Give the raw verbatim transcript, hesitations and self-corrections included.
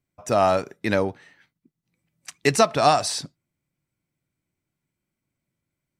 uh, you know, it's up to us.